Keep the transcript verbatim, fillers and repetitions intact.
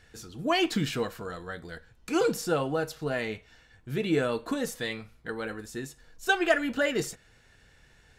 This is way too short for a regular Gunso Let's Play video quiz thing, or whatever this is. So we gotta replay this.